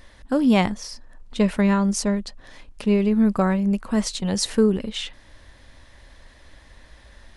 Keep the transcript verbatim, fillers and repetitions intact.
"Oh yes," Geoffrey answered, clearly regarding the question as foolish.